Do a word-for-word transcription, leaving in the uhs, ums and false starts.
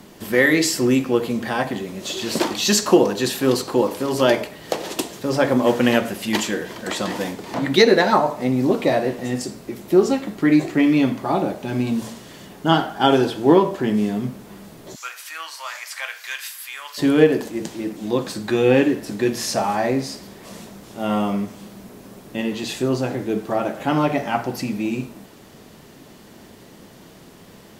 Very sleek looking packaging. It's just it's just cool. It just feels cool. It feels like it feels like I'm opening up the future or something. You get it out and you look at it and it's it feels like a pretty premium product. I mean, not out of this world premium, but it feels like it's got a good feel to it. It, it, it looks good. It's a good size. Um, and it just feels like a good product. Kind of like an Apple T V.